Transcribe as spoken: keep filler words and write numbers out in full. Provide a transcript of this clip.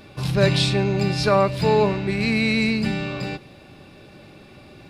Affections are for me.